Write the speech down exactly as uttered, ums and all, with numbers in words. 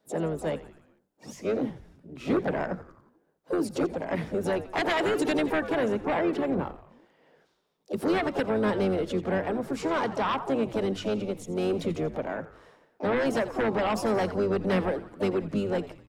And I was like, excuse me, Jupiter? Who's Jupiter? He's like, I, th- I think it's a good name for a kid. I was like, what are you talking about? If we have a kid, we're not naming it Jupiter, and we're for sure not adopting a kid and changing its name to Jupiter. Not only is that cruel, but also like we would never, they would be like